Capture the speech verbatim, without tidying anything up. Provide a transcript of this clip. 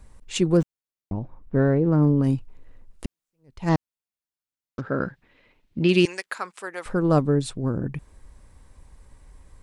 She was very lonely, facing attack for her, needing the comfort of her lover's word.